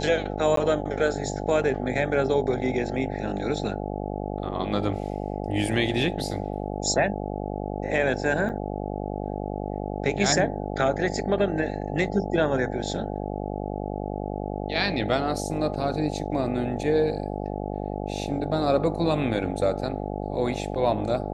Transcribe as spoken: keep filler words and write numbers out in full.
sıcak havadan biraz istifade etmek, hem biraz da o bölgeyi gezmeyi planlıyoruz da. Anladım. Yüzmeye gidecek misin? Sen? Evet. Aha. Peki yani, sen tatile çıkmadan ne, ne tür planlar yapıyorsun? Yani ben aslında tatile çıkmadan önce, şimdi ben araba kullanmıyorum zaten. O iş babamda.